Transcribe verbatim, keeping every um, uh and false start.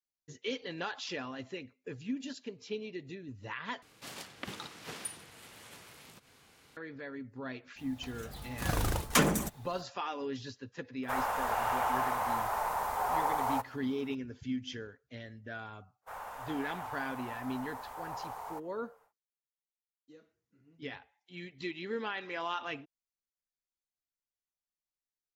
is it in a nutshell. I think if you just continue to do that, very, very bright future, and BuzzFollow is just the tip of the iceberg of what you're going to be you're going to be creating in the future. And uh, dude, I'm proud of you. I mean, you're twenty-four. Yep. Mm-hmm. Yeah, you dude. You remind me a lot like